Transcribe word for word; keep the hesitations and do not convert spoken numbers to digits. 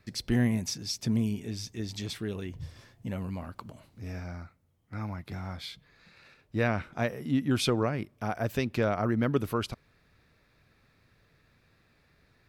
experiences to me is is just really, you know, remarkable. Yeah. Oh my gosh. Yeah. I you're so right. I, I think uh, I remember the first time